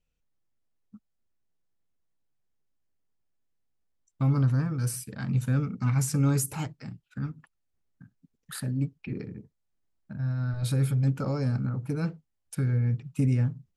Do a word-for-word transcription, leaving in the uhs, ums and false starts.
اه ما انا فاهم، بس يعني فاهم، انا حاسس ان هو يستحق يعني، فاهم. خليك آه شايف ان انت اه يعني لو كده ت- تبتدي يعني.